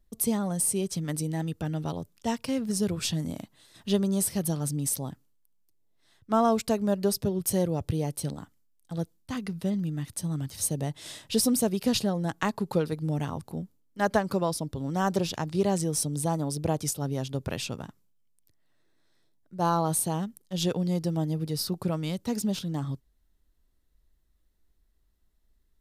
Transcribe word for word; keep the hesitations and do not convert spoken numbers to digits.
sociálne siete medzi nami panovalo také vzrušenie, že mi neschádzala zmysle. Mala už takmer dospelú dcéru a priateľa, ale tak veľmi ma chcela mať v sebe, že som sa vykašľal na akúkoľvek morálku. Natankoval som plnú nádrž a vyrazil som za ňou z Bratislavy až do Prešova. Bála sa, že u nej doma nebude súkromie, tak sme šli na hotel.